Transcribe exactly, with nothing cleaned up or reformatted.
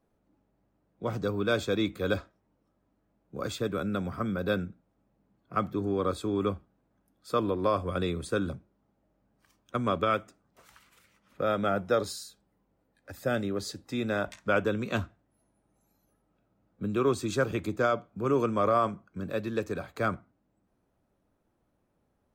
وحده لا شريك له، وأشهد أن محمدا عبده ورسوله صلى الله عليه وسلم. أما بعد، فمع الدرس الثاني والستين بعد المئة من دروس شرح كتاب بلوغ المرام من أدلة الأحكام.